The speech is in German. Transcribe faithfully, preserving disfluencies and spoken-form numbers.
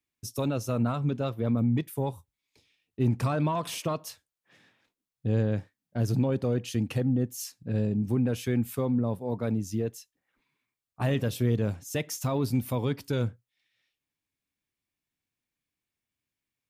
ist Donnerstagnachmittag. Wir haben am Mittwoch in Karl-Marx-Stadt, äh, also Neudeutsch in Chemnitz, äh, einen wunderschönen Firmenlauf organisiert. Alter Schwede, sechstausend Verrückte.